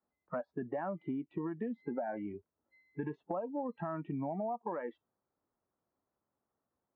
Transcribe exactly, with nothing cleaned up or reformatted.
Press the down key to reduce the value. The display will return to normal operation.